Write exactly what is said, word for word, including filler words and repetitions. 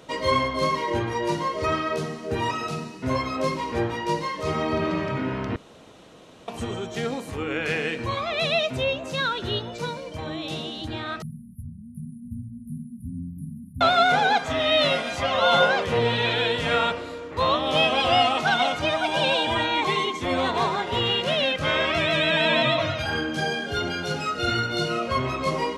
十九岁，哎，今宵应重醉呀。啊，今宵夜呀，共饮酒一杯，酒一杯。